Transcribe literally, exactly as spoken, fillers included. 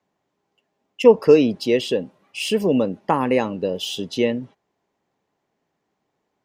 就可以节省师傅们大量的时间。